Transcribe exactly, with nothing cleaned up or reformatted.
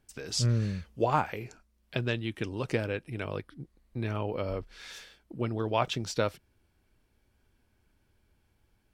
this. Mm. Why? And then you can look at it, you know, like now uh, when we're watching stuff,